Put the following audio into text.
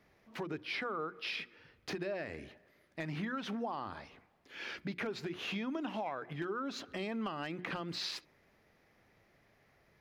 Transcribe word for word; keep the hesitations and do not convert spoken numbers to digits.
for the church today. And here's why. Because the human heart, yours and mine, comes